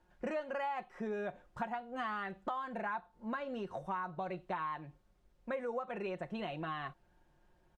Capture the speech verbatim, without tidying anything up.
เรื่องแรกคือพนักงานต้อนรับไม่มีความบริการไม่รู้ว่าไปเรียนจากที่ไหนมา